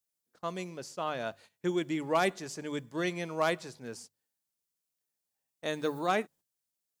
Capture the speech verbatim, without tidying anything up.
coming Messiah who would be righteous and who would bring in righteousness. And the right